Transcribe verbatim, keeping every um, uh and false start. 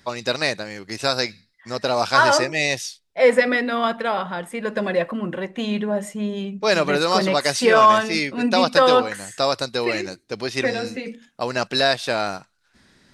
con internet, amigo. Quizás hay- no trabajás ese Ah, mes. ese mes no va a trabajar, sí, lo tomaría como un retiro así, Bueno, pero tomás vacaciones, desconexión, sí, un está bastante buena, está detox. bastante buena. Sí, Te puedes ir pero un- sí. a una playa